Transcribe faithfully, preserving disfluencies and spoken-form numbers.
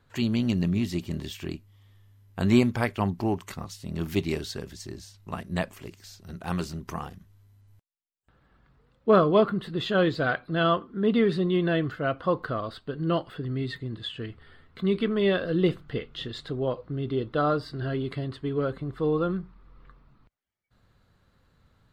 streaming in the music industry, and the impact on broadcasting of video services like Netflix and Amazon Prime. Well, welcome to the show, Zach. Now, media is a new name for our podcast, but not for the music industry. Can you give me a, a lift pitch as to what media does and how you came to be working for them?